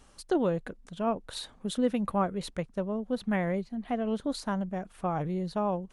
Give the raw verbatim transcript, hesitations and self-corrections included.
used to work at the docks, was living quite respectable, was married and had a little son about five years old.